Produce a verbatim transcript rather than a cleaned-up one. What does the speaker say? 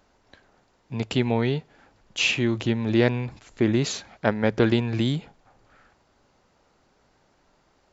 Nicky Moey, Chew Ghim Lian Phyllis and Madeleine Lee.